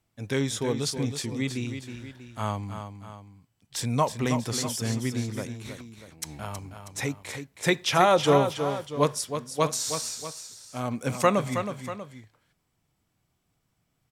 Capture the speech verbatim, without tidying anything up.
and those who are listening to really, um, to not blame the system, and really like um, take take charge of what's what's what's um, in front of you.